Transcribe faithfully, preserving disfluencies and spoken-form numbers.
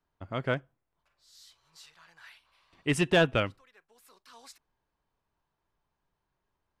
Okay. Is it dead though?